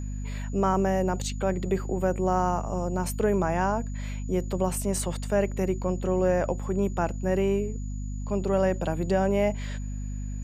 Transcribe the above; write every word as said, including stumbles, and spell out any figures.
Máme například, kdybych uvedla nástroj Maják, je to vlastně software, který kontroluje obchodní partnery, kontroluje je pravidelně.